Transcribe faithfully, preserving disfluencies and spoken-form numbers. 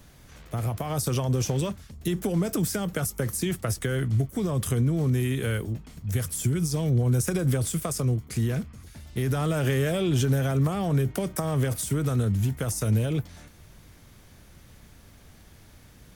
par rapport à ce genre de choses-là. Et pour mettre aussi en perspective, parce que beaucoup d'entre nous, on est euh, vertueux, disons, ou on essaie d'être vertueux face à nos clients. Et dans le réel, généralement, on n'est pas tant vertueux dans notre vie personnelle.